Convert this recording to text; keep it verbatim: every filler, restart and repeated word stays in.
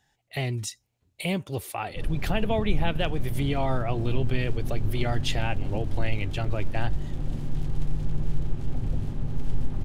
and amplify it. We kind of already have that with V R a little bit, with like V R chat and role playing and junk like that.